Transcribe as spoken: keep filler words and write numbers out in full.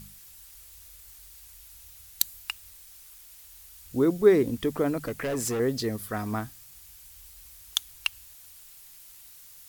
Webue ntokura no kakra zere gye mframa.